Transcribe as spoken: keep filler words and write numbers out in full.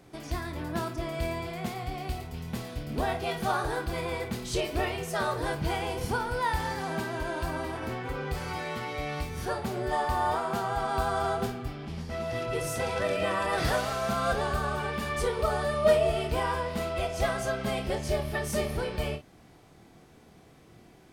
Working for her man, she brings all her pay for love, for love. You say we gotta hold on to what we got. It doesn't make a difference if we make